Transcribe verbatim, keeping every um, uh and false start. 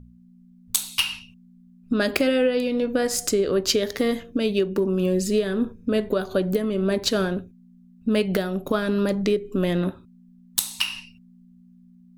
Makerere University ochike me yubu museum me gwako jami machon me gang kwan madit meno.